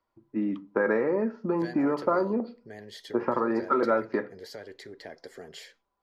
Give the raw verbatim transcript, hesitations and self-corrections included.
veintitrés, Van veintidós Artevelde años, managed to repel desarrolla that attack intolerancia. and decided to attack the French.